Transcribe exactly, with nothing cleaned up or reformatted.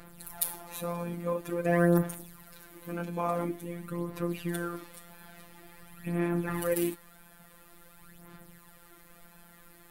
So you go through there, and at the bottom you go through here, and I'm ready.